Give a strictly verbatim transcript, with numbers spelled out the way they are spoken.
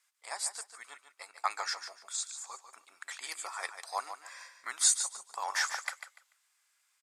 Erste Bühnenengagements folgten in Kleve, Heilbronn, Münster und Braunschweig.